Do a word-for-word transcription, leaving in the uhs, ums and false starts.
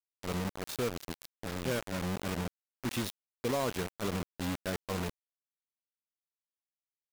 element of services um, yeah. um, element, which is the larger element of the U K economy.